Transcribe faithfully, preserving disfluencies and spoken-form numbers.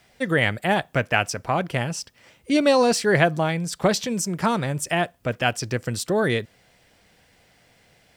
Instagram at But That's a Podcast. Email us your headlines, questions, and comments at But That's a Different Story at